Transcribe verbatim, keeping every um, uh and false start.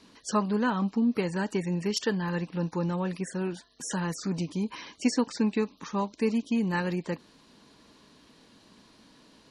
Sogdula ampum peza tezinzestra nagariclon po nawal ki sar sahasudi ki sisok sunkyo prokteri ki nagarita